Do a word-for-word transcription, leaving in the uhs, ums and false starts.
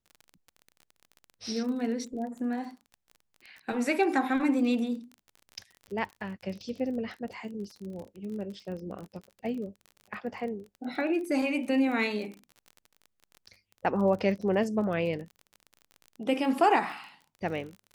يوم ملوش لازمة. أو مش ذاكرة بتاع محمد هنيدي. لا، كان في فيلم لاحمد حلمي اسمه يوم ملوش لازمه اعتقد. ايوه، احمد حلمي. طب حاولي تسهلي الدنيا معايا. طب هو كانت مناسبه معينه؟ ده كان فرح. تمام.